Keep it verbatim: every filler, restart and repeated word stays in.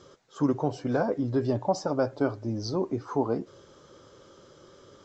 Sous le Consulat, il devient conservateur des eaux et forêts.